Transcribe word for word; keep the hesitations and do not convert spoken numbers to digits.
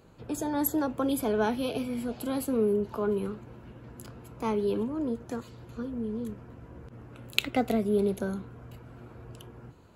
Eso no es una pony salvaje, ese es otro, es un unicornio. Está bien bonito. Ay, miren. Acá atrás viene todo.